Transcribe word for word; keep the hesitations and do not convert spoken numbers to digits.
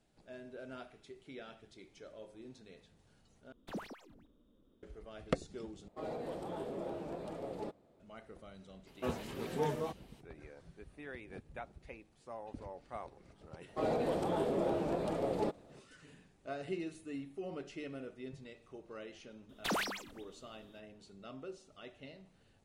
and an architect, key architecture of the internet. Uh, providers skills and microphones onto D C. The, uh, the theory that duct tape solves all problems, right? Uh, he is the former chairman of the Internet Corporation um, for Assigned Names and Numbers, I CANN.